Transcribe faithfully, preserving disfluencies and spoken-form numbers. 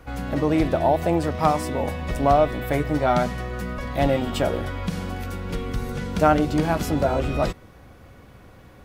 and believe that all things are possible with love and faith in God and in each other. Donnie, do you have some vows you'd like?